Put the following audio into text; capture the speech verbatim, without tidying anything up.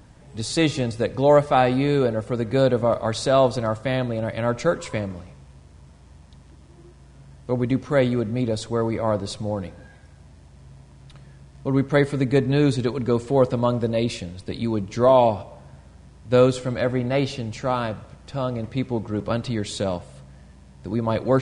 decisions that glorify you and are for the good of our, ourselves and our family and our, and our church family. Lord, we do pray you would meet us where we are this morning. Lord, we pray for the good news that it would go forth among the nations, that you would draw those from every nation, tribe, tongue, and people group unto yourself, that we might worship